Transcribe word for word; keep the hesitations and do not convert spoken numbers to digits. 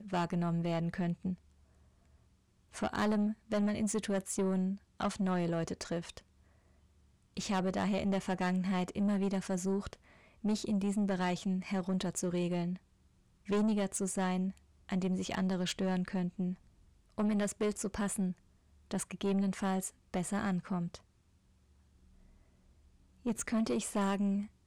wahrgenommen werden könnten. Vor allem, wenn man in Situationen auf neue Leute trifft. Ich habe daher in der Vergangenheit immer wieder versucht, mich in diesen Bereichen herunterzuregeln, weniger zu sein, an dem sich andere stören könnten, um in das Bild zu passen, das gegebenenfalls besser ankommt. Jetzt könnte ich sagen,